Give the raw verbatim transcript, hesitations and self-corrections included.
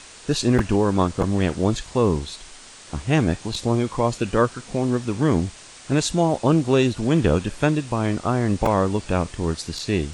This inner door Montgomery at once closed. A hammock was slung across the darker corner of the room, and a small unglazed window defended by an iron bar looked out towards the sea.